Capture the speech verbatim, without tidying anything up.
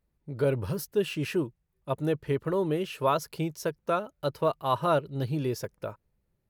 गर्भस्थ शिशु अपने फेफड़ों में श्वास खींच सकता अथवा आहार नहीं ले सकता।